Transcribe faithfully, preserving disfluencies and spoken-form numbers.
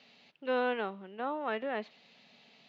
No, no, no, no, I don't.